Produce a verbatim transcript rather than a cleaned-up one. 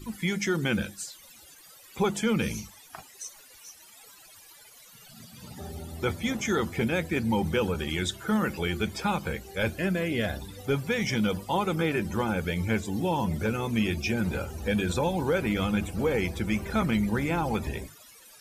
Future minutes. Platooning. The future of connected mobility is currently the topic at M A N. The vision of automated driving has long been on the agenda and is already on its way to becoming reality.